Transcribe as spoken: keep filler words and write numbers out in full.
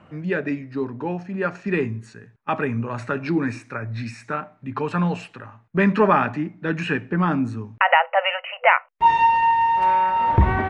in via dei Giorgofili a Firenze, aprendo la stagione stragista di Cosa Nostra. Bentrovati da Giuseppe Manzo. Ad alta velocità.